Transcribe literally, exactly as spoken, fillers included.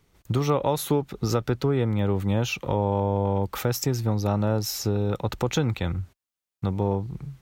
Dużo osób zapytuje mnie również o kwestie związane z odpoczynkiem, no bo